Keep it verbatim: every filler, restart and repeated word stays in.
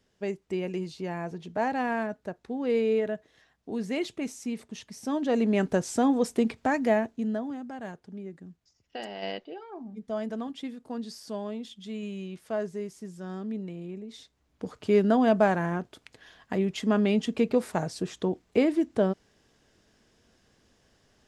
vai ter alergia à asa de barata, poeira. Os específicos que são de alimentação, você tem que pagar e não é barato, amiga. Sério? Então ainda não tive condições de fazer esse exame neles, porque não é barato. Aí ultimamente o que que eu faço? Eu estou evitando